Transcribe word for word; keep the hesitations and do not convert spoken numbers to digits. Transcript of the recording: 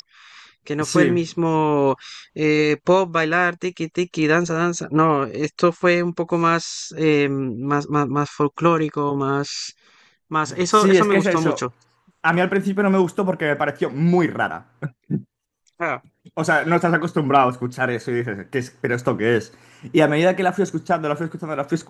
Que no fue el Sí, mismo eh, pop, bailar, tiki, tiki, danza, danza. No, esto fue un poco más, eh, más, más, más folclórico, más, más. Eso, sí, eso es me que es gustó eso. mucho. A mí al principio no me gustó porque me pareció muy rara. Ah, O sea, no estás acostumbrado a escuchar eso y dices, ¿qué es? ¿Pero esto qué es? Y a medida que la fui escuchando, la fui escuchando, la fui